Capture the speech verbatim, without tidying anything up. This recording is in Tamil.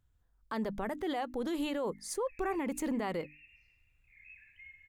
அந்த படத்துல புது ஹீரோ சூப்பரா நடிச்சிருந்தாரு.